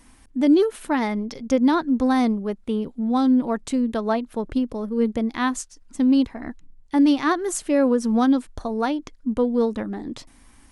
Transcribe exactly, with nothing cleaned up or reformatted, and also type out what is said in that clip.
The new friend did not blend with the one or two delightful people who had been asked to meet her, and the atmosphere was one of polite bewilderment.